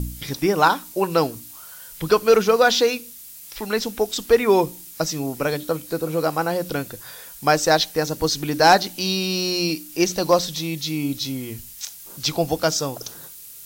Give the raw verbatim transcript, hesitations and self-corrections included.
perder lá ou não? Porque o primeiro jogo eu achei o Fluminense um pouco superior. Assim, o Bragantino estava tentando jogar mais na retranca. Mas você acha que tem essa possibilidade? E esse negócio de, de, de, de convocação,